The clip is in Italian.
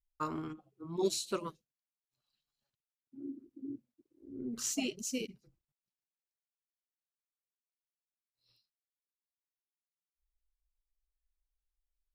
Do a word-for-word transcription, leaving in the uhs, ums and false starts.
un, un mostro. Sì, sì.